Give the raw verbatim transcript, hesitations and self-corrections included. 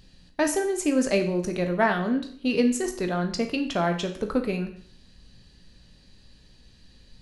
As soon as he was able to get around, he insisted on taking charge of the cooking.